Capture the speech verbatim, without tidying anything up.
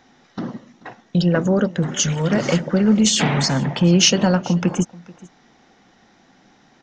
Il lavoro peggiore è quello di Susan, che esce dalla competizione.